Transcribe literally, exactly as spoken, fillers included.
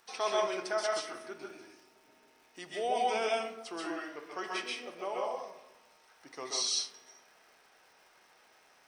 coming catastrophe, didn't he? He warned them through the preaching of Noah, because